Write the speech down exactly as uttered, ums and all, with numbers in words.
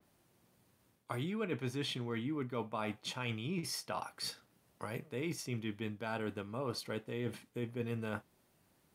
are you in a position where you would go buy Chinese stocks, right? They seem to have been battered the most, right? They have, they've been in the